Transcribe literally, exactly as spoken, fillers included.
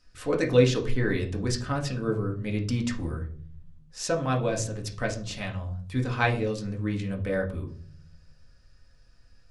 Before the glacial period, the Wisconsin River made a detour, some mile west of its present channel, through the high hills in the region of Baraboo.